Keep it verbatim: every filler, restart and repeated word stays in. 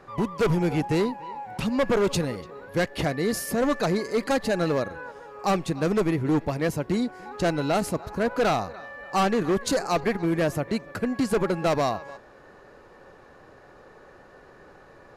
बुद्ध भीमगीते, धम्म प्रवचने, व्याख्याने सर्व काही एका चॅनलवर। आमचे नवीन नवीन व्हिडिओ पाहण्यासाठी चॅनलला सबस्क्राइब करा आणि रोजचे अपडेट मिळवण्यासाठी घंटीचं बटन दाबा।